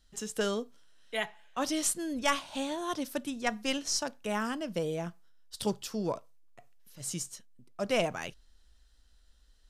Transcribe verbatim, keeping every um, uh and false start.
til stede. Ja. Og det er sådan, jeg hader det, fordi jeg vil så gerne være strukturfascist. Og det er jeg bare ikke.